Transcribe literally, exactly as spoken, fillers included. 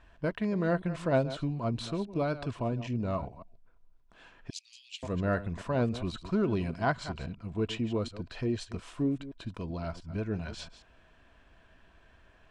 Connecting American Friends, whom I'm so glad to find you know. His knowledge of American Friends was clearly an accident, of which he was to taste the fruit to the last bitterness.